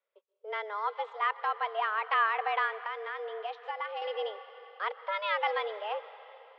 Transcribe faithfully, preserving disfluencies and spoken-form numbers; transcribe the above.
ನನ್ನ office laptop ಅಲ್ಲಿ ಆಟ ಆಡಬೇಡ ಅಂತ ನಾನು ನಿಂಗೆ ಎಷ್ಟು ಸಲ ಹೇಳಿದೀನಿ, ಅರ್ಥನೇ ಆಗಲ್ವಾ ನಿಂಗೆ?